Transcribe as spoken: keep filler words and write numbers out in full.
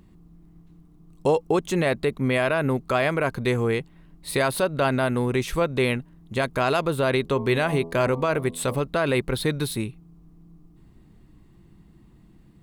ਉਹ ਉੱਚ ਨੈਤਿਕ ਮਿਆਰਾਂ ਨੂੰ ਕਾਇਮ ਰੱਖਦੇ ਹੋਏ ਸਿਆਸਤਦਾਨਾਂ ਨੂੰ ਰਿਸ਼ਵਤ ਦੇਣ ਜਾਂ ਕਾਲਾਬਾਜ਼ਾਰੀ ਤੋਂ ਬਿਨਾਂ ਹੀ ਕਾਰੋਬਾਰ ਵਿੱਚ ਸਫ਼ਲਤਾ ਲਈ ਪ੍ਰਸਿੱਧ ਸੀ।